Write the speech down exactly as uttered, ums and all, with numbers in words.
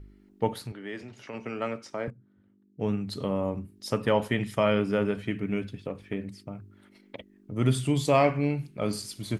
Boxen gewesen, schon für eine lange Zeit. Und ähm, es hat ja auf jeden Fall sehr, sehr viel benötigt, auf jeden Fall. Würdest du sagen, also es ist ein bisschen